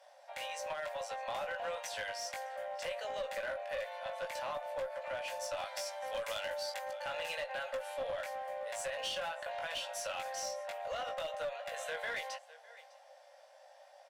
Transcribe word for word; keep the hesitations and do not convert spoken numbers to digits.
These marvels of modern roadsters. Take a look at our pick of the top four compression socks for runners. Coming in at number four is Zenshaw compression socks. What I love about them is they're very